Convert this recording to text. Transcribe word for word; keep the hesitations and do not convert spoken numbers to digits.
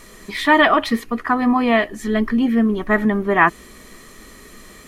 Ich szare oczy spotkały moje z lękliwym, niepewnym wyrazem.